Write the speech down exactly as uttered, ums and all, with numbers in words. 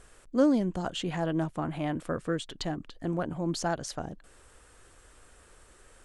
Lillian thought she had enough on hand for a first attempt and went home satisfied.